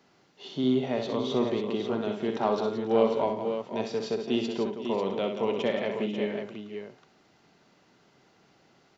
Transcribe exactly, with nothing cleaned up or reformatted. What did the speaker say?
He has also been given a few thousand worth of necessities to pro the project every year.